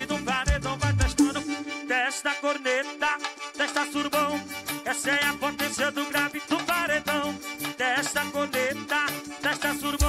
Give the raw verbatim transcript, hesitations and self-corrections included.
no paredão vai testando. Testa a corneta, testa surubão. Essa é a potência do grave do paredão. Testa a corneta, testa surubão.